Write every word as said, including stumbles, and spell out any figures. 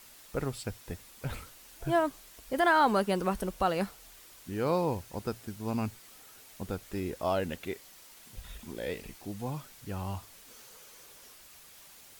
Perussetti. Joo. Ja tänä aamuakin on tapahtunut paljon. Joo, otettiin tuota noin, otettiin ainakin leirikuvaa ja